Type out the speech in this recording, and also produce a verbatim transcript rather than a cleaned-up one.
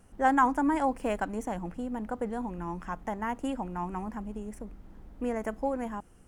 แล้วน้องจะไม่โอเคกับนิสัยของพี่มันก็เป็นเรื่องของน้องครับแต่หน้าที่ของน้องน้องต้องทำให้ดีที่สุดมีอะไรจะพูดไหมครับ